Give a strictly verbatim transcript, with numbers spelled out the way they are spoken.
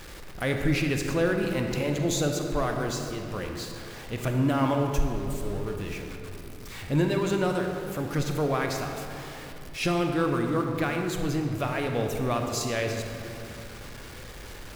I appreciate its clarity and tangible sense of progress it brings. A phenomenal tool for revision. And then there was another from Christopher Wagstaff. Sean Gerber, your guidance was invaluable throughout the C I S's